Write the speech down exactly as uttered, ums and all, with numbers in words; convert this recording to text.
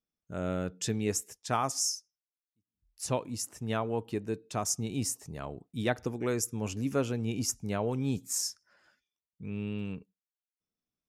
czym jest czas, co istniało, kiedy czas nie istniał i jak to w ogóle jest możliwe, że nie istniało nic.